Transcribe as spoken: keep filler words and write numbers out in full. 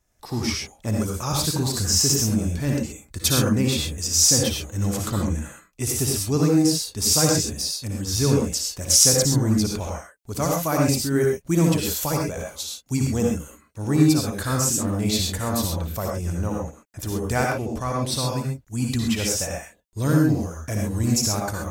crucial, and with obstacles consistently impending, determination is essential in overcoming them. It's this willingness, decisiveness, and resilience that sets Marines apart. With our fighting spirit, we don't just fight battles, we win them. Marines are the constant our nation counts on to fight the unknown, and through adaptable problem solving, we do just that. Learn more at marines dot com.